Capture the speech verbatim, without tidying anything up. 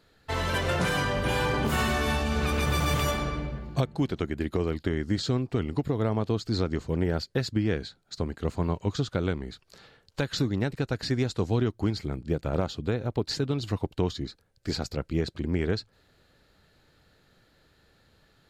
Ακούτε το κεντρικό δελτίο ειδήσεων του ελληνικού προγράμματος της ραδιοφωνίας ες μπι ες. Στο μικρόφωνο Όξος Καλέμης. Τα χριστουγεννιάτικα ταξίδια στο βόρειο Queensland διαταράσσονται από τις έντονες βροχοπτώσεις, τις αστραπιές πλημμύρες